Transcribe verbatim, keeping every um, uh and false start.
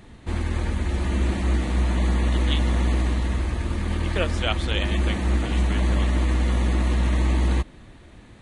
You could have said absolutely anything. I just really feel like